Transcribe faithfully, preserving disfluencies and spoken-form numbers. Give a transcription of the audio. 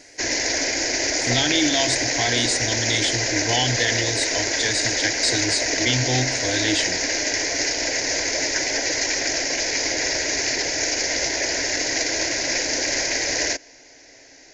Fulani lost the party's nomination to Ron Daniels of Jesse Jackson's Rainbow Coalition.